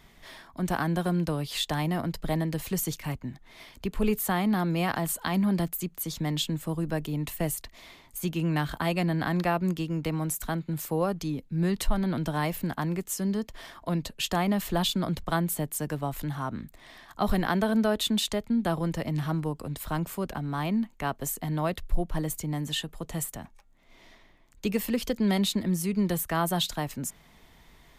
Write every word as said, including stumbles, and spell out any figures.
unter anderem durch Steine und brennende Flüssigkeiten. Die Polizei nahm mehr als hundertsiebzig Menschen vorübergehend fest. Sie ging nach eigenen Angaben gegen Demonstranten vor, die Mülltonnen und Reifen angezündet und Steine, Flaschen und Brandsätze geworfen haben. Auch in anderen deutschen Städten, darunter in Hamburg und Frankfurt am Main, gab es erneut pro-palästinensische Proteste. Die geflüchteten Menschen im Süden des Gazastreifens